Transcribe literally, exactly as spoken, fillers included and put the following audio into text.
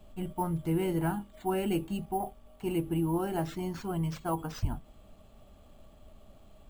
El Pontevedra fue el equipo que le privó del ascenso en esta ocasión.